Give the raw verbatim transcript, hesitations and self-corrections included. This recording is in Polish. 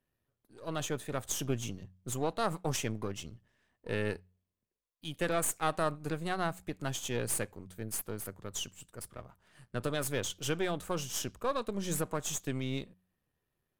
ona się otwiera w trzy godziny, złota w osiem godzin. I teraz, a ta drewniana w piętnaście sekund, więc to jest akurat szybciutka sprawa. Natomiast wiesz, żeby ją otworzyć szybko, no to musisz zapłacić tymi